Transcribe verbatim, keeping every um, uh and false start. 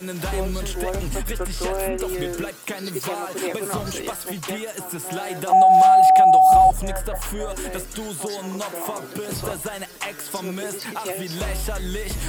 in deinen Mund stecken, richtig schätzen, doch mir bleibt keine Wahl. Bei so einem Spaß wie dir ist es leider normal. Ich kann doch auch nichts dafür, dass du so ein Opfer bist, der seine Ex vermisst. Ach wie lächerlich,